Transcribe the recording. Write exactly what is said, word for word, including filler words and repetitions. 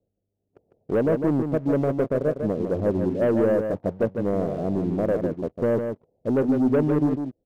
ولكن قبل ما تطرقنا إلى هذه الآية تحدثنا عن المرض الحساس الذي يدمر